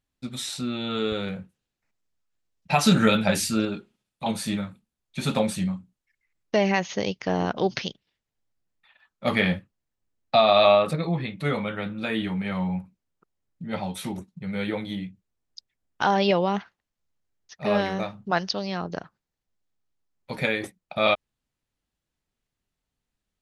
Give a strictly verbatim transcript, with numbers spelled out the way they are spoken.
是不是它是人还是东西呢？就是东西吗对，它是一个物品。？OK，呃，这个物品对我们人类有没有有没有好处？有没有用意？呃，有啊，这啊、有个啦。蛮重要的。OK，